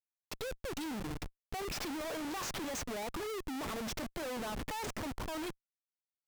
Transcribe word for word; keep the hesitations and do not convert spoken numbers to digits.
Indeed, thanks to your illustrious work, we've managed to build our first component